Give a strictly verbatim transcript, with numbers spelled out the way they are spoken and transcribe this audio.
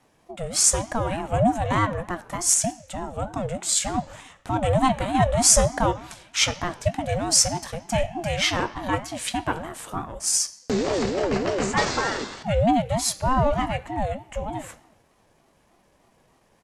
de cinq ans et renouvelable par tacite reconduction pour de nouvelles périodes de cinq ans. Chaque partie peut dénoncer le traité déjà ratifié par la France. Une minute de sport avec le Tour de France.